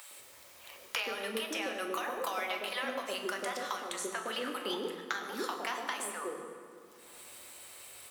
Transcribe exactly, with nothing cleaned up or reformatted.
তেওঁলোকে তেওঁলোকৰ কৰ দাখিলৰ অভিজ্ঞতাত সন্তুষ্ট বুলি শুনি আমি সকাহ পাইছোঁ।